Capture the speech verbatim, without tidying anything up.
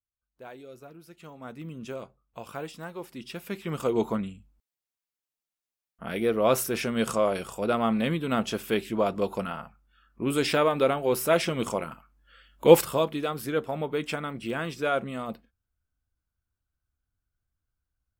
در یازده روزه که اومدیم اینجا آخرش نگفتی چه فکری میخوای بکنی؟ اگه راستشو میخوای خودم هم نمیدونم چه فکری باید بکنم. روز و شبم دارم قصهشو میخورم. گفت خواب دیدم زیر پامو بکنم گنج در میاد.